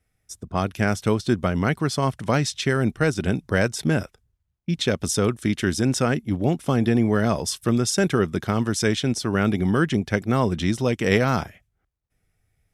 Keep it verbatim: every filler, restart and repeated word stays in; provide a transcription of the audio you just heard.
It's the podcast hosted by Microsoft Vice Chair and President Brad Smith. Each episode features insight you won't find anywhere else from the center of the conversation surrounding emerging technologies like A I.